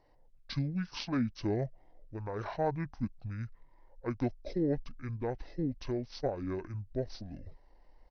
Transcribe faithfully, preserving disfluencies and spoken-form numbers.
Two weeks later, when I had it with me, I got caught in that hotel fire in Buffalo.